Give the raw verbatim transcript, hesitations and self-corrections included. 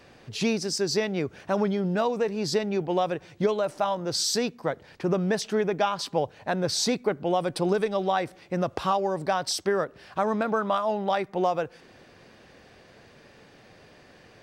Jesus is in you. And when you know that He's in you, beloved, you'll have found the secret to the mystery of the gospel and the secret, beloved, to living a life in the power of God's Spirit. I remember in my own life, beloved,